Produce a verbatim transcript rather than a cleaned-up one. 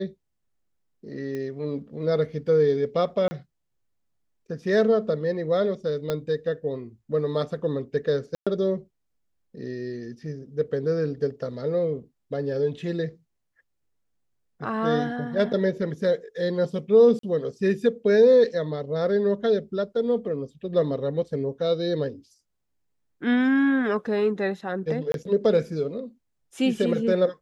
y un, una rejita de, de papa. Se cierra también igual, o sea, es manteca con, bueno, masa con manteca de cerdo. Eh, sí, depende del, del tamaño, bañado en chile. Este, ah. Ya también se, se, eh, nosotros, bueno, sí se puede amarrar en hoja de plátano, pero nosotros lo amarramos en hoja de maíz. Mm, ok, interesante. Es, es muy parecido, ¿no? Sí, y sí, se mete sí. En la